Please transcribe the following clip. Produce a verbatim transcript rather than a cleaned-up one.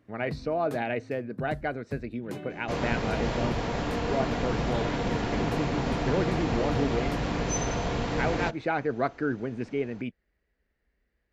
When I saw that, I said the Brack guys with sense of humor to put Alabama as one on the first one. They're going to do one who wins. I would not be shocked if Rutgers wins this game and beats